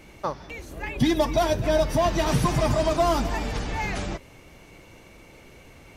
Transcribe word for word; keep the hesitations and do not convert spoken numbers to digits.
في مقاعد كانت فاضية على السفرة في رمضان.